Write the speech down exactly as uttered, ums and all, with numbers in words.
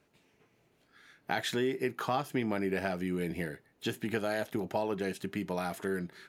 Actually, it cost me money to have you in here, just because I have to apologize to people after and